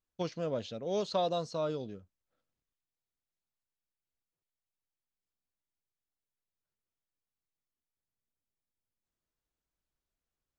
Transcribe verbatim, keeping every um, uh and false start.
Koşmaya başlar. O sağdan sağa oluyor.